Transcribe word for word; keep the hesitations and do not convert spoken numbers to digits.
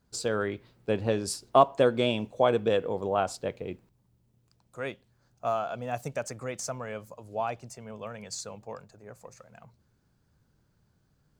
adversary that has upped their game quite a bit over the last decade. Great. Uh, I mean, I think that's a great summary of, of why continual learning is so important to the Air Force right now.